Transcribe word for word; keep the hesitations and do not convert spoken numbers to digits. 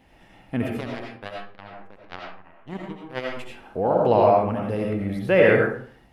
And if you can't make that YouTube page or our blog when it debuts there,